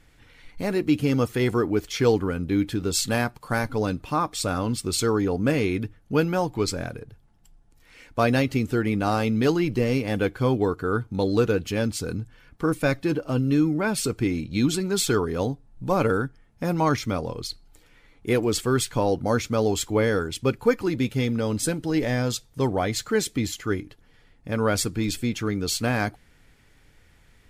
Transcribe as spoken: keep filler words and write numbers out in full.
And it became a favorite with children due to the snap, crackle, and pop sounds the cereal made when milk was added. By nineteen thirty-nine, Millie Day and a co-worker, Melita Jensen, perfected a new recipe using the cereal, butter, and marshmallows. It was first called Marshmallow Squares, but quickly became known simply as the Rice Krispies treat, and recipes featuring the snack